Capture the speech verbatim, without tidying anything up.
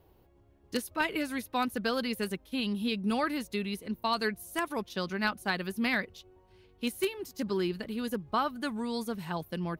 Despite his responsibilities as a king, he ignored his duties and fathered several children outside of his marriage. He seemed to believe that he was above the rules of health and mortality.